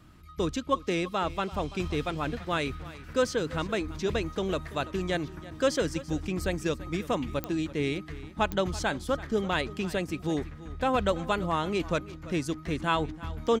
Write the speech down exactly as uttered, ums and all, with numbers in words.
tổ chức quốc tế và văn phòng kinh tế văn hóa nước ngoài, cơ sở khám bệnh chữa bệnh công lập và tư nhân, cơ sở dịch vụ kinh doanh dược, mỹ phẩm, vật tư y tế, hoạt động sản xuất, thương mại, kinh doanh dịch vụ, các hoạt động văn hóa, nghệ thuật, thể dục thể thao, tôn